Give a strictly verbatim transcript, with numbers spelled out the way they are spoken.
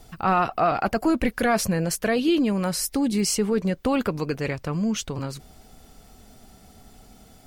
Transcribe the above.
А, а, а такое прекрасное настроение у нас в студии сегодня только благодаря тому, что у нас